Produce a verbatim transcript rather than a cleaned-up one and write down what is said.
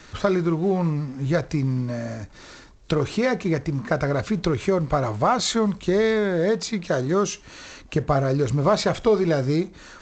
Θα λειτουργούν για την ε, τροχέα και για την καταγραφή τροχαίων παραβάσεων και έτσι και αλλιώς και παραλλιώς. Με βάση αυτό δηλαδή